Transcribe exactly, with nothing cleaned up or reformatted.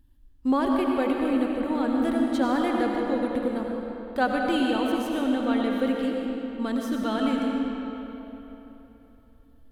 Market పడిపోయినప్పుడు అందరం చాలా డబ్బు పోగొట్టుకున్నాం, కాబట్టి ఈ ఆఫీసులో ఉన్న వాళ్ళెవ్వరికీ మనసు బాలేదు.